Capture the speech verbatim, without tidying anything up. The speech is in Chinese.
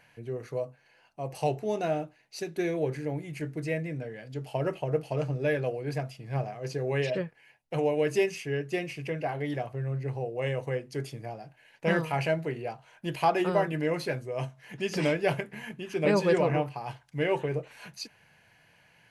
也就是说，呃，跑步呢，现对于我这种意志不坚定的人，就跑着跑着跑得很累了，我就想停下来，而且我也，是，呃我我坚持坚持挣扎个一两分钟之后，我也会就停下来。但是嗯爬山不一样，你爬到一半儿嗯，你没有选择，你只能对，让你只没有能继续往上回头路。爬，没有回头。